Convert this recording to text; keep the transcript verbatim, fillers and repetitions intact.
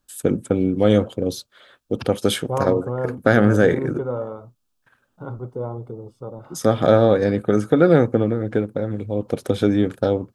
في في المية وخلاص، وتطرطش وبتاع فاهمك وكده. كمان، فاهم أنا زي زي كده. أنا كنت بعمل كده الصراحة. صح اه، يعني كل- كلنا كنا بنعمل كده، فاهم اللي هو الطرطشة دي وبتاع،